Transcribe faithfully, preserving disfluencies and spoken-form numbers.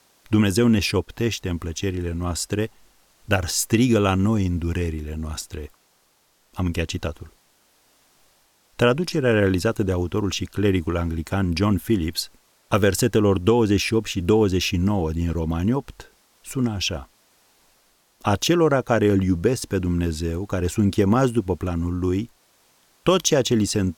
Dumnezeu ne șoptește în plăcerile noastre, dar strigă la noi în durerile noastre. Am încheiat citatul. Traducerea realizată de autorul și clericul anglican John Phillips a versetelor douăzeci și opt și douăzeci și nouă din Romani opt sună așa: Acelora care îl iubesc pe Dumnezeu, care sunt chemați după planul Lui, tot ceea ce li se